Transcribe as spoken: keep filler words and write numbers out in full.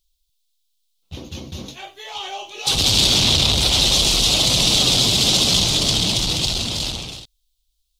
F B I, open up!